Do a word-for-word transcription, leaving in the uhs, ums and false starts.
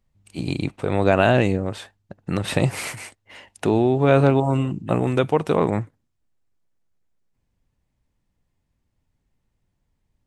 y podemos ganar y no sé. No sé. ¿Tú juegas algún, algún deporte o algo?